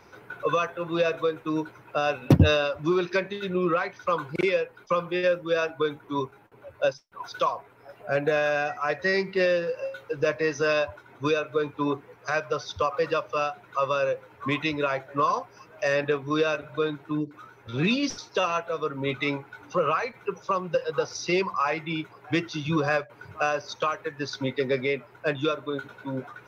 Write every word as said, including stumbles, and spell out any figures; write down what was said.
what we are going to, uh, uh, we will continue right from here, from where we are going to uh, stop. And uh, I think uh, that is, uh, we are going to have the stoppage of uh, our meeting right now, and we are going to restart our meeting right from the, the same I D which you have uh, started this meeting again, and you are going to